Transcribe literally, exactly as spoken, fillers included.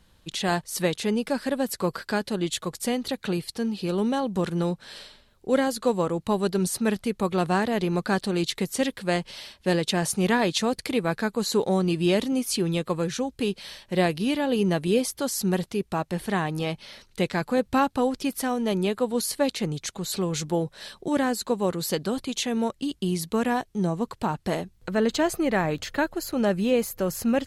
svećenika Hrvatskog katoličkog centra Clifton Hill u Melbourneu. U razgovoru povodom smrti poglavara Rimokatoličke crkve, velečasni Rajić otkriva kako su oni vjernici u njegovoj župi reagirali na vijest o smrti pape Franje, te kako je papa utjecao na njegovu svećeničku službu. U razgovoru se dotičemo i izbora novog pape. Velečasni Rajić, kako su na vijest o smrti